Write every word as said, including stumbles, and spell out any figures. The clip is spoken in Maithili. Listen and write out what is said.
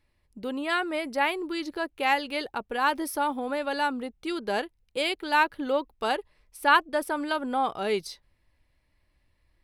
दुनियामे जानिबूझि कऽ कयल गेल अपराधसँ होमय वला मृत्यु दर एक लाख लोक पर सात दशमलव नओ अछि।